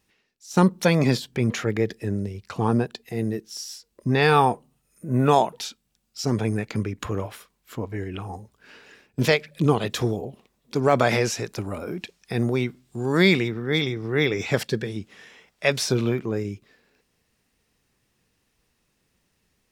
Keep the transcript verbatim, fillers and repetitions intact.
Something has been triggered in the climate, and it's now not something that can be put off for very long. In fact, not at all. The rubber has hit the road, and we really, really, really have to be absolutely